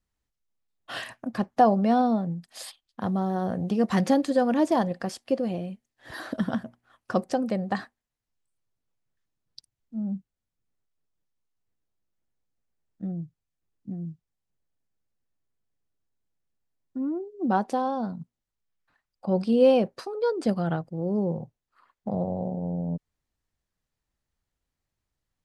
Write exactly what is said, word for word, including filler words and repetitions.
갔다 오면 아마 네가 반찬 투정을 하지 않을까 싶기도 해. 걱정된다. 음, 음, 음. 음, 맞아. 거기에 풍년제과라고, 어,